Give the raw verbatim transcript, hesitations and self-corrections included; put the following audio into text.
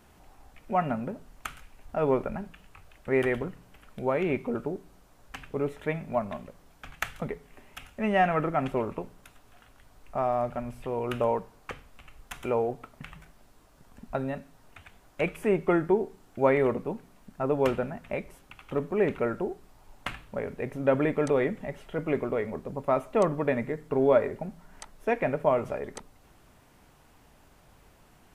One ഉണ്ട്. അതുപോലെ തന്നെ വേരിയബിൾ വൈ ഈക്വൽ ടു ഒരു സ്ട്രിങ് വൺ ഉണ്ട്. ഓക്കെ, ഇനി ഞാനിവിടെ ഒരു കൺസോൾ ഇട്ടു. കൺസോൾ ഡോട്ട് ലോഗ് അത് ഞാൻ എക്സ് ഈക്വൽ ടു വൈ കൊടുത്തു. അതുപോലെ തന്നെ X triple equal to Y കൊടുത്തു. X double equal to വൈയും X triple equal to വൈയും കൊടുത്തു. അപ്പോൾ ഫസ്റ്റ് ഔട്ട്പുട്ട് എനിക്ക് ട്രൂ ആയിരിക്കും, സെക്കൻഡ് ഫാൾസ് ആയിരിക്കും.